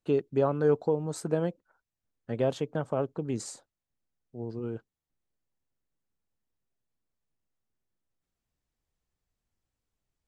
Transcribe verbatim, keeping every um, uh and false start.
ki bir anda yok olması demek ya gerçekten farklı bir his. Uğur,